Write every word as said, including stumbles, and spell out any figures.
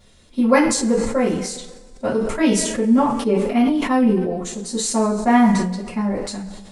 He went to the priest, but the priest could not give any holy water to so abandoned a character.